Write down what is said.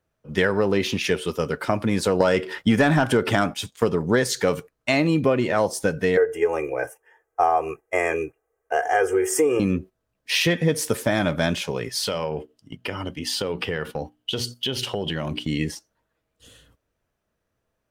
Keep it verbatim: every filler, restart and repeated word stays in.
their relationships with other companies are like. You then have to account for the risk of anybody else that they are dealing with. Um, and uh, as we've seen, shit hits the fan eventually. So you got to be so careful. Just just hold your own keys.